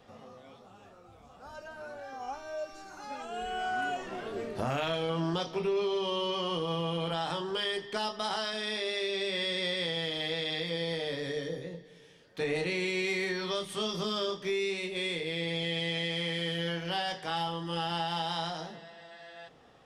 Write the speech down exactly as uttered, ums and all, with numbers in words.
मकदूर हमें कब है तेरी वसफ की रकम